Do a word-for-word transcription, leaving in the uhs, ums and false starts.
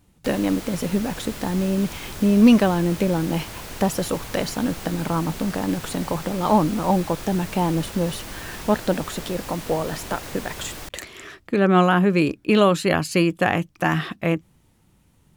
ja miten se hyväksytään, niin, niin minkälainen tilanne tässä suhteessa nyt tämän Raamatun käännöksen kohdalla on? Onko tämä käännös myös ortodoksikirkon puolesta hyväksytty? Kyllä me ollaan hyvin iloisia siitä, että, että